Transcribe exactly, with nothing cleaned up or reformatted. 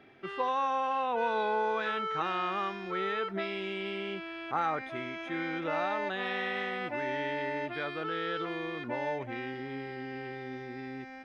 Follow and come with me. I'll teach you the language of the little Mohi.